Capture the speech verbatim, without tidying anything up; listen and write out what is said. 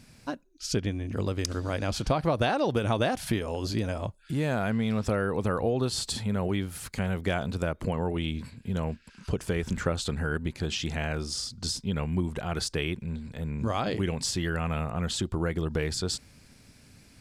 sitting in your living room right now. So talk about that a little bit, how that feels, you know. Yeah, I mean, with our with our oldest, you know, we've kind of gotten to that point where we, you know, put faith and trust in her because she has, just, you know, moved out of state and, and right. we don't see her on a on a super regular basis.